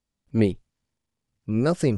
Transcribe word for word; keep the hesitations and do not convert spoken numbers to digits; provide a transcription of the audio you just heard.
Me. Nothing.